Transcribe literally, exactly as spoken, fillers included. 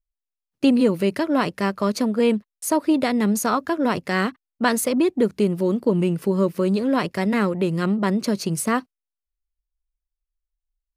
Tìm hiểu về các loại cá có trong game. Sau khi đã nắm rõ các loại cá, bạn sẽ biết được tiền vốn của mình phù hợp với những loại cá nào để ngắm bắn cho chính xác.